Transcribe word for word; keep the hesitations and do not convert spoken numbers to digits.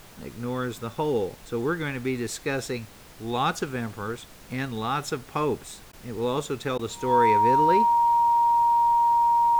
ignores the whole. So we're going to be discussing lots of emperors and lots of popes. It will also tell the story of Italy